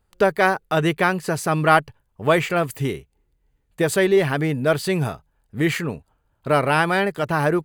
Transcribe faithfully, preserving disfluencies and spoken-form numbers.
तका अधिकांश सम्राट वैष्णव थिए, त्यसैले हामी नरसिंह, विष्णु र रामायण कथाहरू